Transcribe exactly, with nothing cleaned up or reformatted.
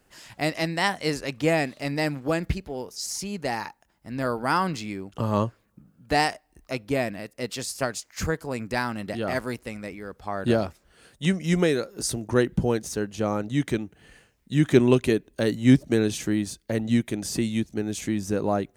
And and that is, again, and then when people see that and they're around you, uh-huh. that, again, it, it just starts trickling down into yeah. everything that you're a part yeah. of. You you made a, some great points there, John. You can you can look at, at youth ministries, and you can see youth ministries that, like,